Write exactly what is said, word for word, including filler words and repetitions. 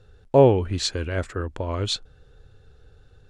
"Oh," he said after a pause.